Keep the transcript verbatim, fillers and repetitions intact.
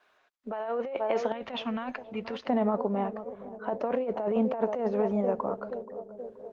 Badaude ezgaitasunak dituzten emakumeak, jatorri eta adin tarte ezberdinetakoak.